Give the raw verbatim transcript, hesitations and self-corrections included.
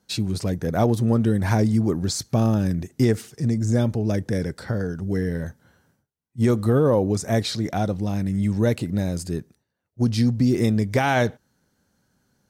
she was like that. I was wondering how you would respond if an example like that occurred where your girl was actually out of line and you recognized it. Would you be, and the guy